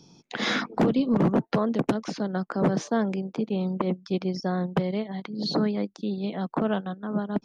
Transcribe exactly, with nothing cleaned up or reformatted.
Kuri uru rutonde Pacson akaba asanga indirimbo ebyiri za mbere arizo yagiye akorana n'abaraperi